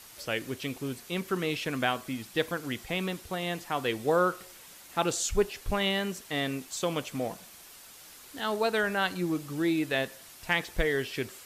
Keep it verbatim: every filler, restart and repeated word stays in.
site, which includes information about these different repayment plans, how they work, how to switch plans, and so much more. Now, whether or not you agree that taxpayers should